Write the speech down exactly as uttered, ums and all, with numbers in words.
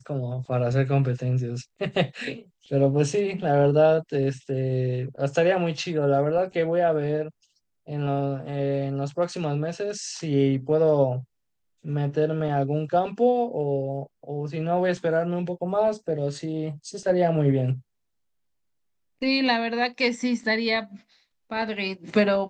como para hacer competencias. Pero pues sí, la verdad, este, estaría muy chido. La verdad que voy a ver en, lo- en los próximos meses si puedo meterme a algún campo o, o si no voy a esperarme un poco más, pero sí, sí estaría muy bien. Sí, la verdad que sí estaría padre, pero